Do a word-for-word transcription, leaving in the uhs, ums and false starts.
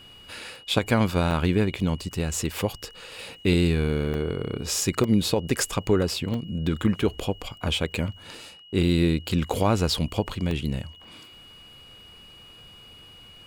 Chacun va arriver avec une entité assez forte et euh, c'est comme une sorte d'extrapolation de culture propre à chacun et qu'il croise à son propre imaginaire.